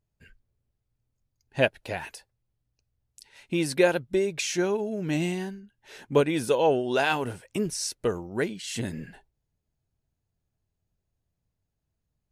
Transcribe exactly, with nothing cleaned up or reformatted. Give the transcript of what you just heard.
Hepcat. He's got a big show, man, but he's all out of inspiration.